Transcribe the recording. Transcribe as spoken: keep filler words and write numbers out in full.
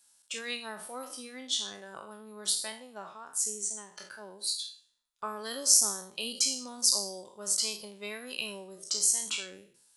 During our fourth year in China, when we were spending the hot season at the coast, our little son, eighteen months old, was taken very ill with dysentery.